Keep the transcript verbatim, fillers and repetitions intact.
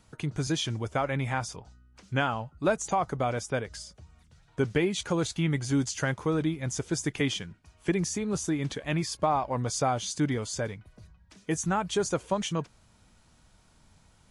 working position without any hassle. Now, let's talk about aesthetics. The beige color scheme exudes tranquility and sophistication, fitting seamlessly into any spa or massage studio setting. It's not just a functional